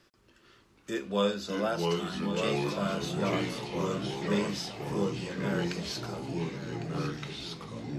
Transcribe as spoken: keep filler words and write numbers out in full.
It was the last time J-class yachts would race for the America's Cup.